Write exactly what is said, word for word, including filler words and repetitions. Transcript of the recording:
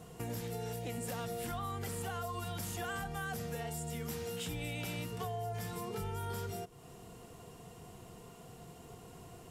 And I promise I will try my best to keep on